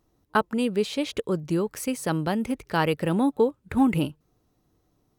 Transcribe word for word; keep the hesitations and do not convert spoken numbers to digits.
अपने विशिष्ट उद्योग से संबंधित कार्यक्रमों को ढूंढें।